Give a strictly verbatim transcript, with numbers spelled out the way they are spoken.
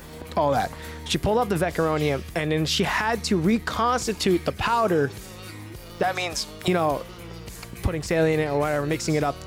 all that. She pulled up the Vecuronium, and then she had to reconstitute the powder. That means, you know, putting saline in it or whatever, mixing it up